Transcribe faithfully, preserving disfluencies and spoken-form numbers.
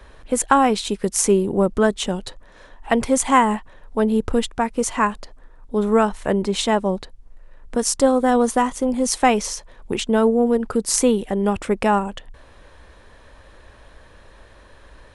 His eyes, she could see, were bloodshot, and his hair, when he pushed back his hat, was rough and dishevelled. But still there was that in his face which no woman could see and not regard.